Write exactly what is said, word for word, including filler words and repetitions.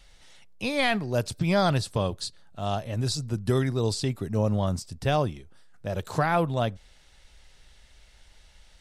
And let's be honest, folks, uh, and this is the dirty little secret no one wants to tell you, that a crowd like